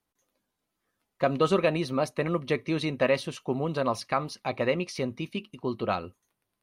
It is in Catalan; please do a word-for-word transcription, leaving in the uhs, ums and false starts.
Que ambdós organismes tenen objectius i interessos comuns en els camps acadèmic, científic i cultural.